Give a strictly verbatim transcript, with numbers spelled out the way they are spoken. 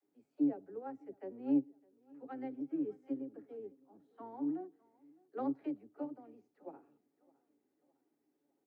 ici à Blois cette année pour analyser et célébrer ensemble l'entrée du corps dans l'histoire.